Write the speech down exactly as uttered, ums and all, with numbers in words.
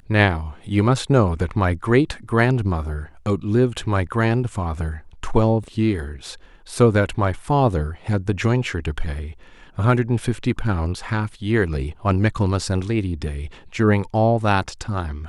Now, you must know that my great-grandmother outlived my grandfather twelve years, so that my father had the jointure to pay, a hundred and fifty pounds half-yearly on Michaelmas and Lady Day, during all that time.